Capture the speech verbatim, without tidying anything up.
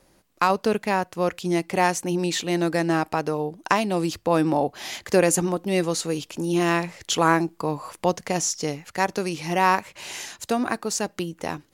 Autorka a tvorkyňa krásnych myšlienok a nápadov, aj nových pojmov, ktoré zhmotňuje vo svojich knihách, článkoch, v podcaste, v kartových hrách, v tom, ako sa pýta,